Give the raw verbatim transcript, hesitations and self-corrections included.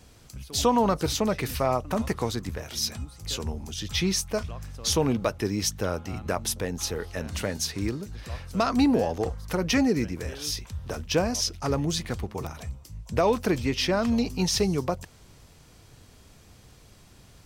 Sono una persona che fa tante cose diverse. Sono un musicista, sono il batterista di Dub Spencer and Trance Hill, ma mi muovo tra generi diversi, dal jazz alla musica popolare. Da oltre dieci anni insegno batteria.